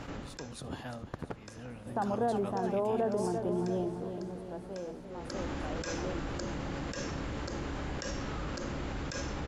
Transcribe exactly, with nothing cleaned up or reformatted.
Estamos realizando obras de mantenimiento en nuestra sede más cerca de